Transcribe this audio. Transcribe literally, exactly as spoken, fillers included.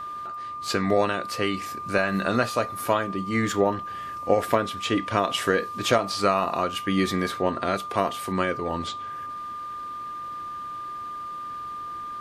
some worn out teeth, then unless I can find a used one or find some cheap parts for it, the chances are I'll just be using this one as parts for my other ones.